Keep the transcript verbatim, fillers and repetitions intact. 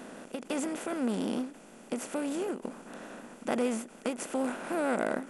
It isn't for me, it's for you. That is, it's for her.